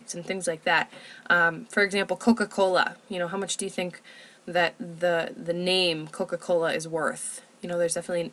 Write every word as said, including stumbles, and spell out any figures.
and things like that. Um, for example, Coca-Cola. You know, how much do you think that the the name Coca-Cola is worth? You know, there's definitely an